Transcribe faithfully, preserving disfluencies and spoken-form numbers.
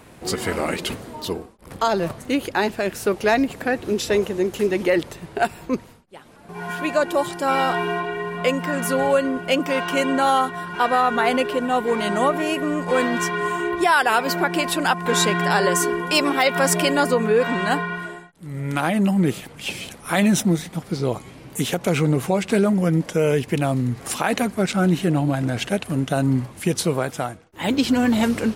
Vielleicht so. Alle. Ich einfach so Kleinigkeit und schenke den Kindern Geld. Ja. Schwiegertochter, Enkelsohn, Enkelkinder, aber meine Kinder wohnen in Norwegen und ja, da habe ich das Paket schon abgeschickt, alles. Eben halt, was Kinder so mögen, ne? Nein, noch nicht. Ich, eines muss ich noch besorgen. Ich habe da schon eine Vorstellung und äh, ich bin am Freitag wahrscheinlich hier nochmal in der Stadt und dann wird es soweit sein. Eigentlich nur ein Hemd und